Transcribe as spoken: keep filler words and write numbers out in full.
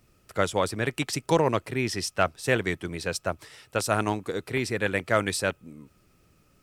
ratkaisua esimerkiksi koronakriisistä selviytymisestä. Tässähän on kriisi edelleen käynnissä ja